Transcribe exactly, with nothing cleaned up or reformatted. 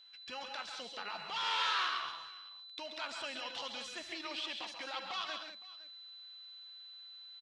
T'es en caleçon, t'as la barre. Ton caleçon il est en train de s'effilocher parce que la barre est...